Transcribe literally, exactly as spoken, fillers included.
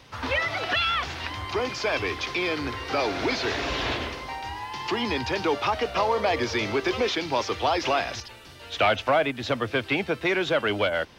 You're the best! Fred Savage in The Wizard. Free Nintendo Pocket Power magazine with admission while supplies last. Starts Friday, December fifteenth at theaters everywhere.